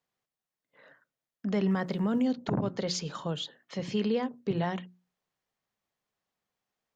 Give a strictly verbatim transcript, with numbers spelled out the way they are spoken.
Del matrimonio tuvo tres hijos: Cecilia, Pilar.